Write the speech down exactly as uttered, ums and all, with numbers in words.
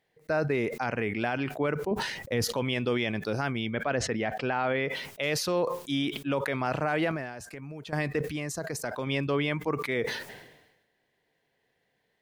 de arreglar el cuerpo es comiendo bien. Entonces a mí me parecería clave eso, y lo que más rabia me da es que mucha gente piensa que está comiendo bien porque